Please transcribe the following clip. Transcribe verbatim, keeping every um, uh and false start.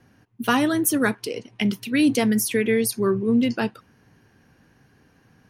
Violence erupted, and three demonstrators were wounded by police.